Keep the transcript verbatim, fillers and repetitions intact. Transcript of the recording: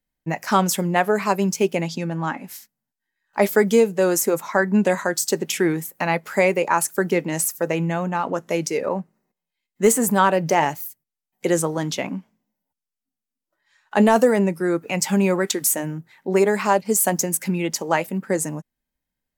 that comes from never having taken a human life. I forgive those who have hardened their hearts to the truth, and I pray they ask forgiveness, for they know not what they do. This is not a death, it is a lynching. Another in the group, Antonio Richardson, later had his sentence commuted to life in prison.